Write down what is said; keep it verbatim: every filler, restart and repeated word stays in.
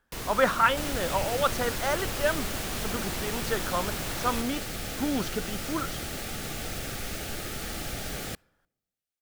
og ved hegnene og overtale alle dem, som du kan finde til at komme, så mit hus kan blive fuldt.